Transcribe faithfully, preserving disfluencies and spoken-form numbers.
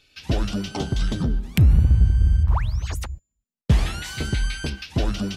Vai um cantinho. Vai um